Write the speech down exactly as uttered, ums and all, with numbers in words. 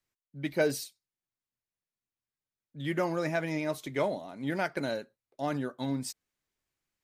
because you don't really have anything else to go on. You're not going to, on your own,